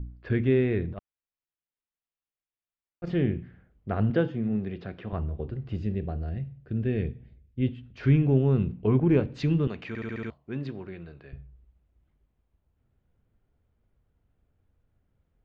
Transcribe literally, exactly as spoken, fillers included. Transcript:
되게 사실 남자 주인공들이 잘 기억 안 나거든 디즈니 만화에. 근데 이 주- 주인공은 얼굴이 지금도 나 기억이 왠지 모르겠는데